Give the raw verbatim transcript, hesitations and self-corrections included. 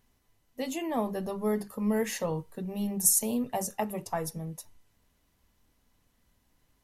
Did you know that the word "commercial" could mean the same as advertisement?